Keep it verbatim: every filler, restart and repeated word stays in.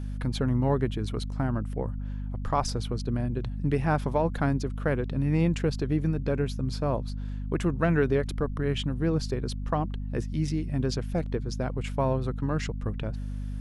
concerning mortgages was clamored for, a process was demanded in behalf of all kinds of credit and in the interest of even the debtors themselves, which would render the expropriation of real estate as prompt, as easy, and as effective as that which follows a commercial protest.